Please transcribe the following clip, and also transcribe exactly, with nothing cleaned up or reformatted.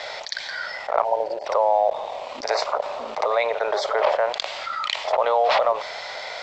I'm going to give the, this, the link in the description. So when you open up